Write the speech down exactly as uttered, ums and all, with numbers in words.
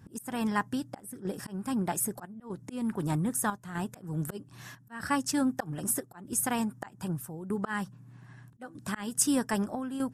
Israel Lapid đã dự lễ khánh thành đại sứ quán đầu tiên của nhà nước Do Thái tại vùng Vịnh và khai trương tổng lãnh sự quán Israel tại thành phố Dubai. Động thái chìa cành ô liu